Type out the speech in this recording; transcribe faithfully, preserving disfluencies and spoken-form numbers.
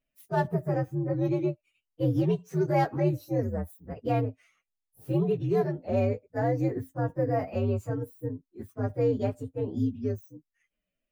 Sparta tarafında böyle bir e, yemek turu da yapmayı düşünüyoruz aslında. Yani seni de biliyorum, e, daha önce Isparta'da e, yaşamışsın. Isparta'yı gerçekten iyi biliyorsun.